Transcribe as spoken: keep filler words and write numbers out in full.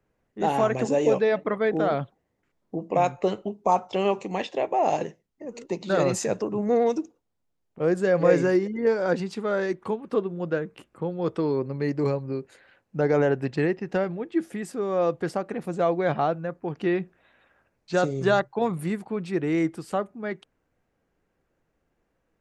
E Ah, fora que eu mas vou aí, ó, poder o, aproveitar. o, Hum. patrão, o patrão é o que mais trabalha. É o que tem que Não, gerenciar todo mundo. pois é, E mas aí? aí a gente vai, como todo mundo é, como eu tô no meio do ramo do- da galera do direito, então é muito difícil o pessoal querer fazer algo errado, né? Porque já, já Sim. convive com o direito, sabe como é